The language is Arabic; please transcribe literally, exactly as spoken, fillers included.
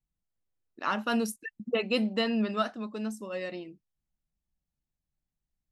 عارفة، نوستالجيا جدا من وقت ما كنا صغيرين.